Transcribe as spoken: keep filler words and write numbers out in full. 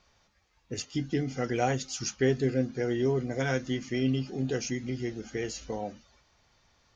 Es gibt im Vergleich zu späteren Perioden relativ wenig unterschiedliche Gefäßformen.